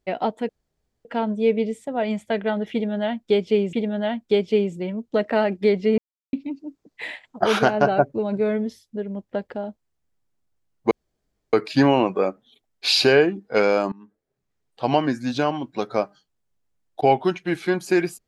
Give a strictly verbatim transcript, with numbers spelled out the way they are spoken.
E, Atakan diye birisi var. Instagram'da film öneren gece iz film öneren gece izleyin. Mutlaka gece o geldi aklıma. Görmüşsündür mutlaka. Bakayım ona da. Şey, e, tamam izleyeceğim mutlaka. Korkunç bir film serisi